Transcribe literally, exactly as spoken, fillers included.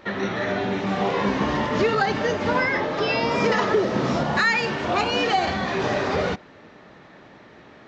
Do you like this part? Yeah. I hate it.